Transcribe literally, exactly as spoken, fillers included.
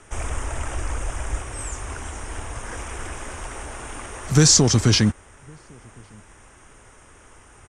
This sort of fishing